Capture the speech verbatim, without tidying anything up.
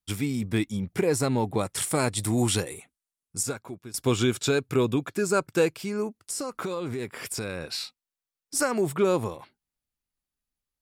drzwi, by impreza mogła trwać dłużej. Zakupy spożywcze, produkty z apteki lub cokolwiek chcesz. Zamów Glovo.